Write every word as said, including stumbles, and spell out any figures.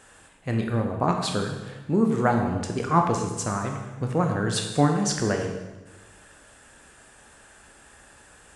and the Earl of Oxford moved round to the opposite side with ladders for an escalade.